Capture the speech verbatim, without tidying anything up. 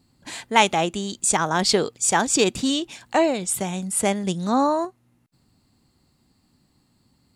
赖的 I D 小老鼠小写 T 二三三零哦。